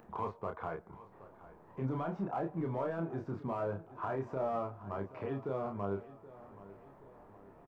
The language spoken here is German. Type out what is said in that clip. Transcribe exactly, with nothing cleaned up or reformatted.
Kostbarkeiten. In so manchen alten Gemäuern ist es mal heißer, mal kälter, mal